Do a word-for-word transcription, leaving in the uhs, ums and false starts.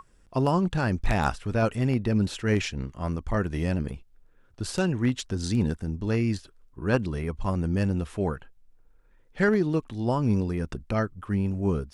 A long time passed without any demonstration on the part of the enemy. The sun reached the zenith and blazed redly upon the men in the fort. Harry looked longingly at the dark green woods.